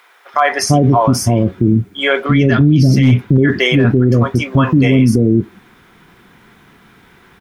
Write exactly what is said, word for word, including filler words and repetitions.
Privacy, Privacy policy. policy. You agree you that agree we that save your data, data for twenty-one days. days